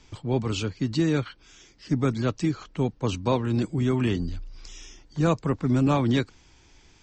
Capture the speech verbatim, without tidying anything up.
в образах і дзеях хіба для тых, хто пазбаўлены ўяўлення. Я прапамінаў некалькі